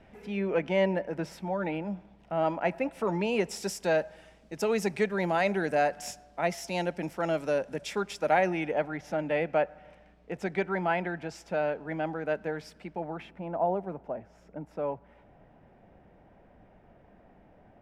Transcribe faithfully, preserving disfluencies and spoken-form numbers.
with you again this morning. Um, I think for me, it's just a, it's always a good reminder that I stand up in front of the, the church that I lead every Sunday, but it's a good reminder just to remember that there's people worshiping all over the place. And so